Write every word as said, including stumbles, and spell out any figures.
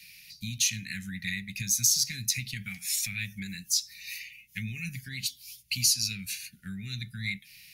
each and every day, because this is going to take you about five minutes. And one of the great pieces of, or one of the great